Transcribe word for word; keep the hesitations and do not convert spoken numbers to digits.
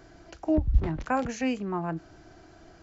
кухня как жизнь молодая